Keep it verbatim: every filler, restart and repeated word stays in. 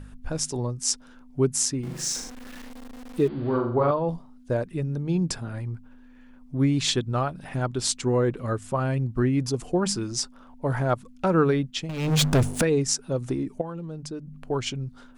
pestilence would cease. It were well that in the meantime we should not have destroyed our fine breeds of horses, or have utterly changed the face of the ornamented portion